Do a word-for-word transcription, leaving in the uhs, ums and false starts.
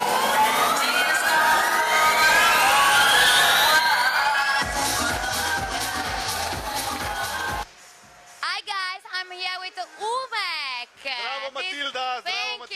Hi guys, I'm here with Umek. Bravo Matilda. Thank